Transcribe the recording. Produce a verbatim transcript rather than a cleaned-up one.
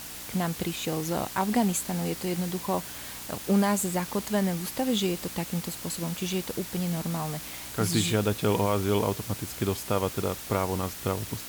k nám prišiel z Afganistanu. Je to jednoducho u nás zakotvené v ústave, že je to takýmto spôsobom, čiže je to úplne normálne. Každý žiadateľ o azyl automaticky dostáva teda právo na zdravotnú